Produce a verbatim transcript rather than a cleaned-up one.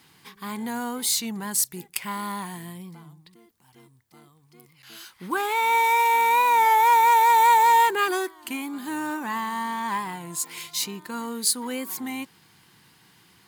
I know she must be kind. When I look in her eyes, she goes with me